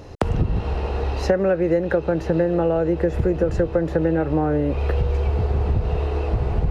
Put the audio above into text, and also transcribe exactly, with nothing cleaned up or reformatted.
Sembla evident que el pensament melòdic és fruit del seu pensament harmònic.